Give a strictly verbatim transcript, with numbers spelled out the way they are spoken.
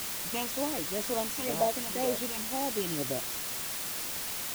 That's right. That's what I'm saying. Back in the days, you didn't have any of that.